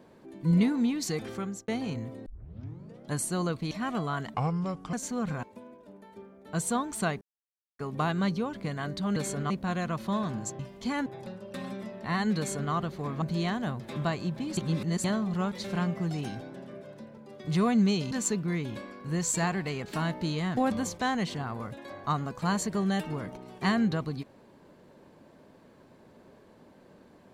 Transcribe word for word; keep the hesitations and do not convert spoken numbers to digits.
New music from Spain. A solo Catalan Casura. A song cycle by Mallorcan Antonio Sonata para Rafons, Camp, and a sonata for piano by Ibiza Roch Francoli. Join me, Disagree, this Saturday at five p.m. for the Spanish Hour on the Classical Network and W.